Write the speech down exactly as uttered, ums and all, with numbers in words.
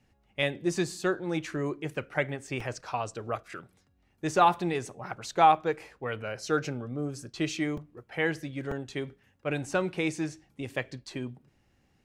And this is certainly true if the pregnancy has caused a rupture. This often is laparoscopic, where the surgeon removes the tissue, repairs the uterine tube, but in some cases, the affected tube